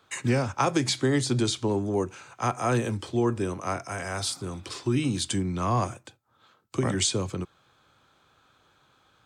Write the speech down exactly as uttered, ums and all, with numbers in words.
Yeah, I've experienced the discipline of the Lord. I, I implored them. I, I asked them, please do not put right. yourself in a